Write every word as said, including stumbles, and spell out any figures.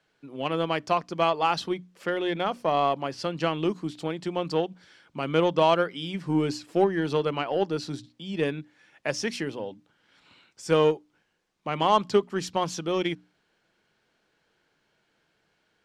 One of them I talked about last week fairly enough. Uh, my son, John Luke, who's twenty-two months old. My middle daughter, Eve, who is four years old. And my oldest, who's Eden, at six years old. So my mom took responsibility